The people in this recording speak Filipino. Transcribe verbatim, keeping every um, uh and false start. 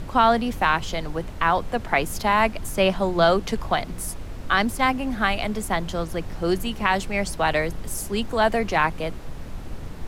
quality fashion without the price tag, say hello to Quince. I'm snagging high-end essentials like cozy cashmere sweaters, sleek leather jackets,